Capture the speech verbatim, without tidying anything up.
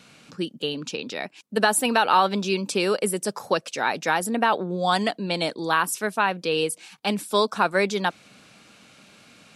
complete game changer. The best thing about Olive and June too is it's a quick dry. Dries in about one minute, lasts for five days, and full coverage in up